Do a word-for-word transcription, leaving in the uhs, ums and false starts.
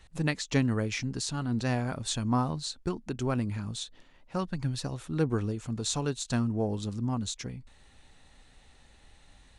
The next generation, the son and heir of Sir Miles, built the dwelling house, helping himself liberally from the solid stone walls of the monastery.